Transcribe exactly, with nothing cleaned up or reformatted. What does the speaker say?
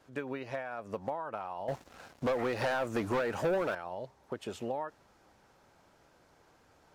do we have the barred owl, but we have the great horned owl, which is large.